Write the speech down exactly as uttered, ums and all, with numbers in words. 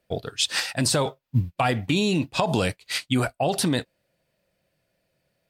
holders. And so by being public, you ultimately